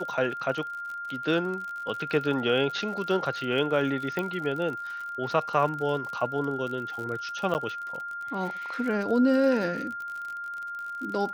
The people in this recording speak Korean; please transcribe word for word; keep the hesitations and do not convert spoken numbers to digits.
가, 가족이든 어떻게든 여행 친구든 같이 여행 갈 일이 생기면은 오사카 한번 가보는 거는 정말 추천하고 싶어. 어, 그래. 오늘 너